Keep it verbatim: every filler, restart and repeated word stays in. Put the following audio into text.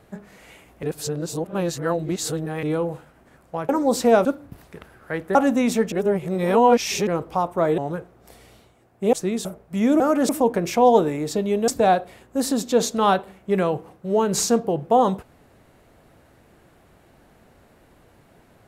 And if this is nice here on Beastly Nidio, watch animals have right there. A lot of these are they're gonna pop right in a moment. Yes, these are beautiful control of these, and you notice that this is just not, you know, one simple bump.